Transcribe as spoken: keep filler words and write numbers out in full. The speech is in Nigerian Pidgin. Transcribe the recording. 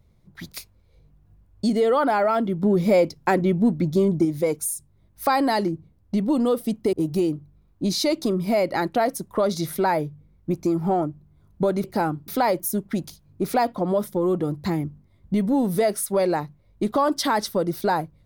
quick. E dey run around the bull head and the bull begin dey vex. Finally, the bull no fit take again. E shake him head and try to crush the fly with him horn. But the calm fly too quick. E fly comot for road on time. The bull vex wella. E come charge for the fly.